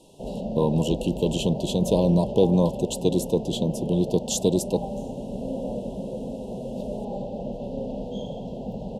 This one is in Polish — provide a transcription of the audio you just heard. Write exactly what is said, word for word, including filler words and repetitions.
to może kilkadziesiąt tysięcy, ale na pewno te czterysta tysięcy, będzie to czterysta